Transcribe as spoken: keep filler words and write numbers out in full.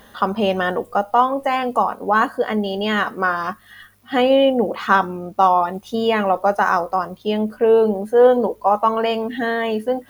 คอมเพลนมาหนูก็ต้องแจ้งก่อนว่าคืออันนี้เนี่ยมาให้หนูทำตอนเที่ยงแล้วก็จะเอาตอนเที่ยงครึ่งซึ่งหนูก็ต้องเร่งให้ซึ่ง